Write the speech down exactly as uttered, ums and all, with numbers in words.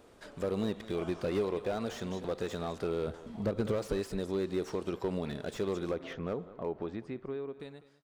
Va rămâne pe orbita europeană și nu va trece în altă... Dar pentru asta este nevoie de eforturi comune a celor de la Chișinău, a opoziției pro-europene.